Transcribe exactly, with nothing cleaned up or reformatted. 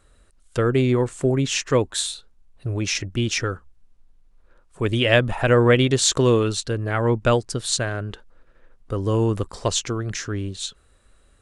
Thirty or forty strokes, and we should beach her, for the ebb had already disclosed a narrow belt of sand below the clustering trees.